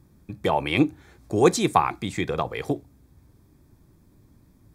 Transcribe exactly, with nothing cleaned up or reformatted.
表明国际法必须得到维护。